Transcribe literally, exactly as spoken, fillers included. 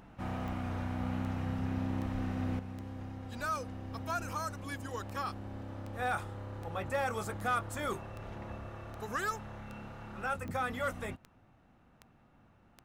You know, I find it hard to believe you were a cop. Yeah, well my dad was a cop too. For real? Not the kind you're thinking.